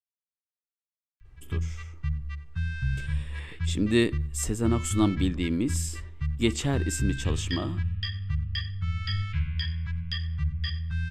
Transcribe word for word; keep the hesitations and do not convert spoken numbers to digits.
Şimdi Sezen Aksu'dan bildiğimiz Geçer isimli çalışma.